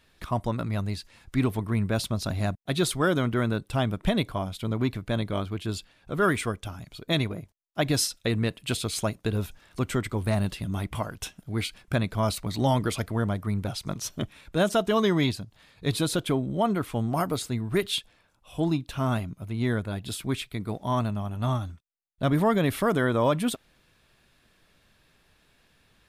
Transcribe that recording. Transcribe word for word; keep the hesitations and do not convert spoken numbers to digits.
compliment me on these beautiful green vestments I have. I just wear them during the time of Pentecost, during the week of Pentecost, which is a very short time. So anyway, I guess I admit just a slight bit of liturgical vanity on my part. I wish Pentecost was longer so I could wear my green vestments. But that's not the only reason. It's just such a wonderful, marvelously rich, holy time of the year that I just wish it could go on and on and on. Now, before I go any further, though, I just